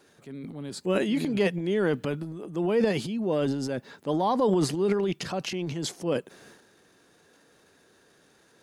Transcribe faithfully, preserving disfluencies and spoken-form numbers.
When it's well, you can get near it, but the way that he was is that the lava was literally touching his foot.